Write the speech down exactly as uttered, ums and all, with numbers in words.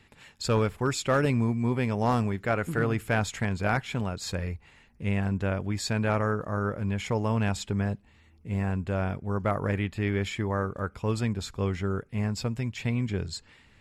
So if we're starting move, moving along, we've got a fairly mm-hmm. fast transaction, let's say, and uh, we send out our, our initial loan estimate, and uh, we're about ready to issue our, our closing disclosure, and something changes.